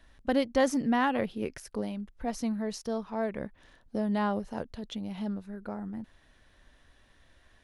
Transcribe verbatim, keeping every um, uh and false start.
"But it doesn't matter," he exclaimed, pressing her still harder, though now without touching a hem of her garment.